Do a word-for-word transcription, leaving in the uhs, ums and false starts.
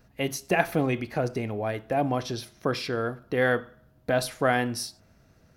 It's definitely because Dana White. That much is for sure. They're best friends.